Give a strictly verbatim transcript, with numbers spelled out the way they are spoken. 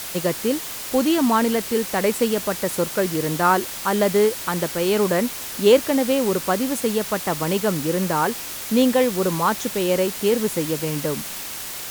வணிகத்தில் புதிய மாநிலத்தில் தடைசெய்யப்பட்ட சொற்கள் இருந்தால் அல்லது அந்த பெயருடன் ஏற்கனவே ஒரு பதிவு செய்யப்பட்ட வணிகம் இருந்தால், நீங்கள் ஒரு மாற்றுப் பெயரைத் தேர்வு செய்ய வேண்டும்.